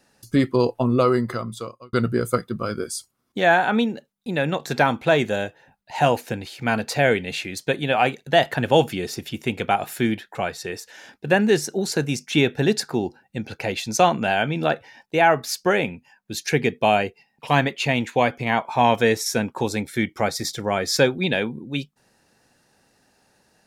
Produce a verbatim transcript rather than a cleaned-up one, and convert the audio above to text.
people on low incomes are, are going to be affected by this. Yeah, I mean, you know, not to downplay the health and humanitarian issues, but, you know, I, they're kind of obvious if you think about a food crisis. But then there's also these geopolitical implications, aren't there? I mean, like the Arab Spring was triggered by climate change wiping out harvests and causing food prices to rise. So, you know, we